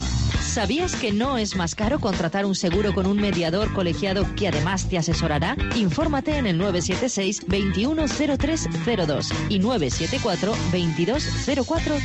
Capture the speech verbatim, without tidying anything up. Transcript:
¿Sabías que no es más caro contratar un seguro con un mediador colegiado que además te asesorará? Infórmate en el nueve siete seis, veintiuno cero tres cero dos y nueve siete cuatro, veintidós cero cuatro